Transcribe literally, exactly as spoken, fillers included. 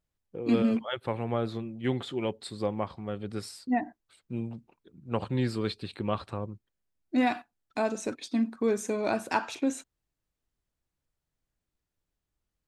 äh, Mhm. einfach nochmal so einen Jungsurlaub zusammen machen, weil wir das Ja, n- noch nie so richtig gemacht haben. ja. Ah, das wird bestimmt cool. So als Abschluss